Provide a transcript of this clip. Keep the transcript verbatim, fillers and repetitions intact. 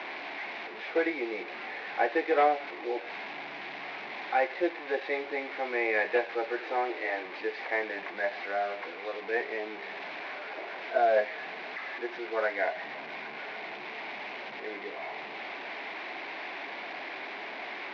It was pretty unique. I took it off, well, I took the same thing from a uh, Def Leppard song and just kind of messed around with it a little bit, and uh, this is what I got. There you go.